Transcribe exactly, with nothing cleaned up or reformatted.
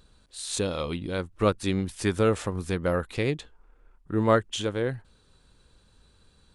"So you have brought him thither from the barricade?" remarked Javert.